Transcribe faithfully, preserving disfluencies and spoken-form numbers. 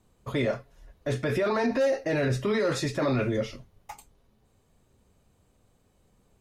especialmente en el estudio del sistema nervioso.